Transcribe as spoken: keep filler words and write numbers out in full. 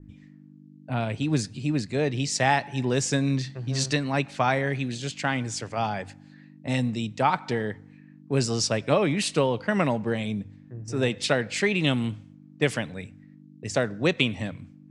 Uh, he was he was good. He sat, he listened. Mm-hmm. He just didn't like fire. He was just trying to survive. And the doctor was just like, "Oh, you stole a criminal brain." Mm-hmm. So they started treating him differently. They started whipping him.